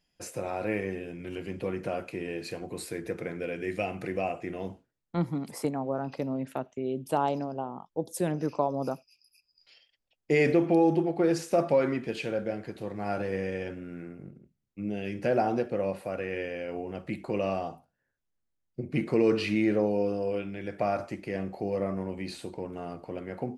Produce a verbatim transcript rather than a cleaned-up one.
Strare nell'eventualità che siamo costretti a prendere dei van privati, no? Mh-mh. Sì, no, guarda anche noi infatti zaino è la opzione più comoda. E dopo, dopo questa poi mi piacerebbe anche tornare mh, in Thailandia, però a fare una piccola, un piccolo giro nelle parti che ancora non ho visto con, con la mia compagna.